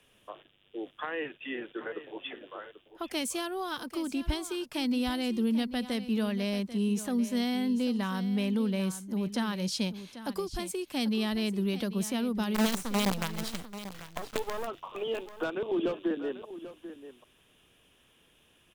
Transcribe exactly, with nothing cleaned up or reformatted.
ခိုင်းကြည့်ဆိုတဲ့ပုံဖြစ်ပါတယ်ဟုတ်ကဲ့ဆရာတို့ကအခုဒီဖန်စီခံနေရတဲ့သူတွေနဲ့ပတ်သက်ပြီးတော့လည်းဒီစုံစမ်းလေ့လာမယ်လို့လည်းဟိုကြားရတယ်ရှင်အခုဖန်စီခံနေရတဲ့သူတွေအတွက်ကိုဆရာတို့ဘာတွေများဆောင်ရွက်နေပါလဲရှင်အခုဘာလဲခொနည်းတန်တွေကိုရောက်တဲ့နေ